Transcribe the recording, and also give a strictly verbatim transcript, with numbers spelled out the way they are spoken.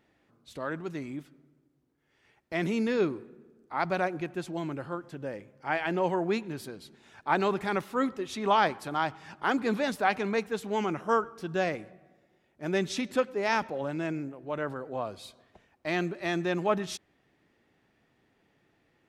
Started with Eve. And he knew, I bet I can get this woman to hurt today. I, I know her weaknesses. I know the kind of fruit that she likes. And I, I'm convinced I can make this woman hurt today. And then she took the apple, and then whatever it was. And, and then what did she